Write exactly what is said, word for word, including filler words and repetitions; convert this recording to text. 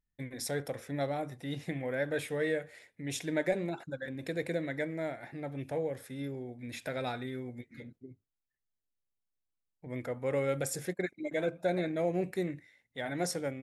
إن يسيطر فيما بعد دي مرعبة شوية. مش لمجالنا احنا، لأن كده كده مجالنا احنا بنطور فيه وبنشتغل عليه وبنكبره وبنكبره. بس فكرة مجالات تانية إن هو ممكن، يعني مثلا